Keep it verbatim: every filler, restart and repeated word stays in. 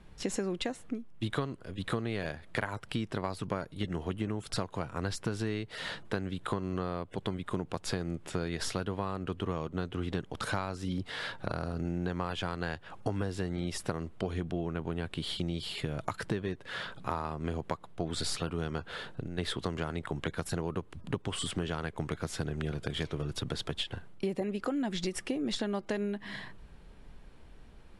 že se zúčastní? Výkon, výkon je krátký, trvá zhruba jednu hodinu v celkové anestezii. Ten výkon, po tom výkonu pacient je sledován do druhého dne, druhý den odchází, nemá žádné omezení stran pohybu nebo nějakých jiných aktivit a my ho pak pouze sledujeme. Nejsou tam žádné komplikace, nebo do, do posud jsme žádné komplikace neměli, takže je to velice bezpečné. Je ten výkon navždycky? Myšleno ten